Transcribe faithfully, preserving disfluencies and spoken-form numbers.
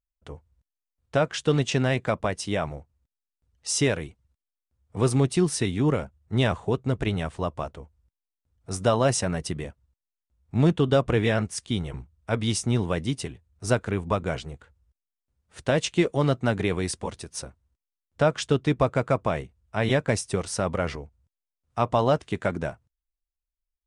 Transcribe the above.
Так что начинай копать яму. Серый. Возмутился Юра, неохотно приняв лопату. Сдалась она тебе. Мы туда провиант скинем, объяснил водитель, закрыв багажник. В тачке он от нагрева испортится. Так что ты пока копай, а я костер соображу. А палатки когда?